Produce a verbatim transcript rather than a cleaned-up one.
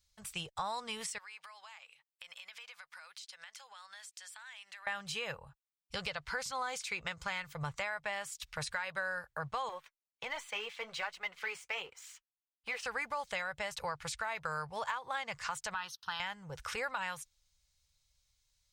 It's the all-new Cerebral Way, an innovative approach to mental wellness designed around you. You'll get a personalized treatment plan from a therapist, prescriber, or both in a safe and judgment-free space. Your Cerebral therapist or prescriber will outline a customized plan with clear milestones